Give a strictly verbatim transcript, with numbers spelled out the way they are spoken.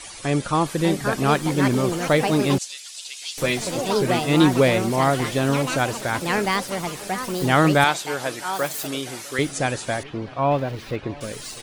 I am confident that not even the most trifling incident place could in any way mar the general satisfaction. And our ambassador has expressed to me, and our ambassador has expressed to me his great satisfaction with all that has taken place.